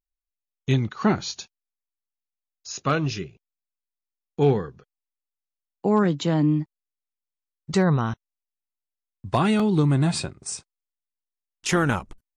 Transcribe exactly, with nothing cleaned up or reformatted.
Encrust. Spongy. Orb. Origin. Derma. Bioluminescence. Churn up.